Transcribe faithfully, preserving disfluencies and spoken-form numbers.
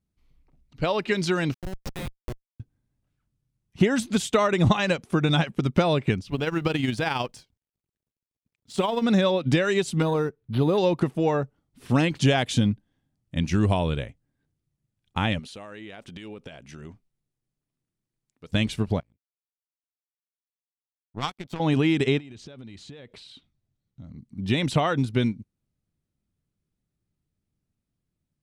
Pelicans are in. Here's the starting lineup for tonight for the Pelicans with everybody who's out. Solomon Hill, Darius Miller, Jahlil Okafor, Frank Jackson, and Jrue Holiday. I am sorry you have to deal with that, Drew. But thanks for playing. Rockets only lead eighty to seventy-six. Um, James Harden's been